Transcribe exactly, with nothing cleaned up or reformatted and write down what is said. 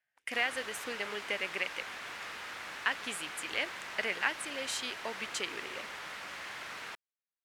creează destul de multe regrete. Achizițiile, relațiile și obiceiurile.